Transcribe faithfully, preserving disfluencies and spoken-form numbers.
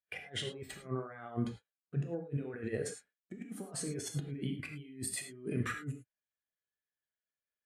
casually thrown around, but don't really know what it is. Voodoo flossing is something that you can use to improve